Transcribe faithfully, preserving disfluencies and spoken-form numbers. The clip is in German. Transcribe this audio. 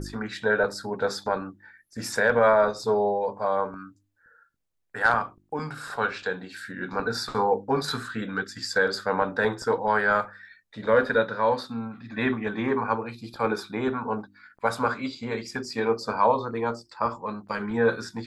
ziemlich schnell dazu, dass man sich selber so ähm, ja, unvollständig fühlt. Man ist so unzufrieden mit sich selbst, weil man denkt so, oh ja, die Leute da draußen, die leben ihr Leben, haben ein richtig tolles Leben und was mache ich hier? Ich sitze hier nur zu Hause den ganzen Tag und bei mir ist nicht